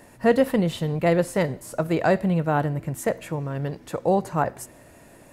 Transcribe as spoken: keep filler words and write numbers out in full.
Her definition gave a sense of the opening of art in the conceptual moment to all types